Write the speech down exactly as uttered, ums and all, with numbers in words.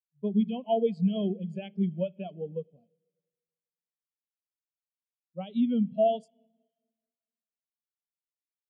but we don't always know exactly what that will look like. Right? Even Paul